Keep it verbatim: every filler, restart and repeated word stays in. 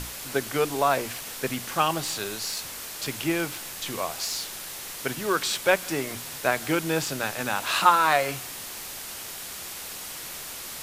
the good life that he promises to give to us. But if you were expecting that goodness and that, and that high,